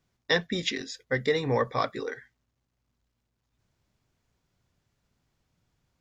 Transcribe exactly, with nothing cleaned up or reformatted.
And peaches are getting more popular.